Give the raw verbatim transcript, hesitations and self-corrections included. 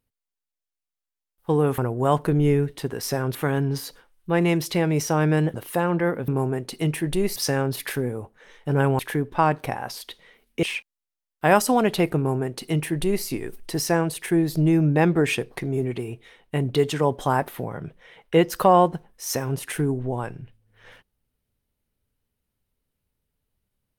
Hello, I want to welcome you to the Sounds Friends. My name's Tammy Simon, the founder of Moment to introduce Sounds True, and I want True podcast. I also want to take a moment to introduce you to Sounds True's new membership community and digital platform. It's called Sounds True One.